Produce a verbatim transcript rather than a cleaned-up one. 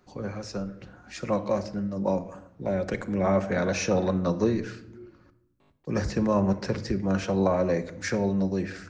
أخوي حسن، إشراقات للنظافة. الله يعطيكم العافية على الشغل النظيف والاهتمام والترتيب، ما شاء الله عليكم، شغل نظيف.